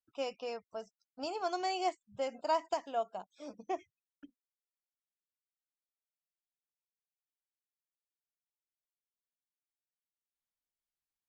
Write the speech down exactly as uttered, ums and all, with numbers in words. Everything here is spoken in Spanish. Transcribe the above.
que, que pues mínimo no me digas de entrada estás loca.